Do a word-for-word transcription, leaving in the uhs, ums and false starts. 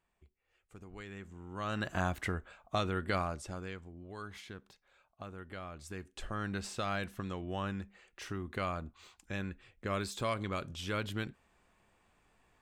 for the way they've run after other gods, how they have worshipped other gods. They've turned aside from the one true God. And God is talking about judgment